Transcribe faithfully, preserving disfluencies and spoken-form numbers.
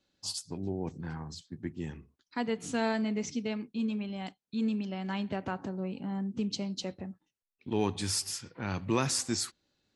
to the Lord now as we begin. Haideți să ne deschidem inimile, inimile înaintea Tatălui în timp ce începem. Lord, just uh, bless this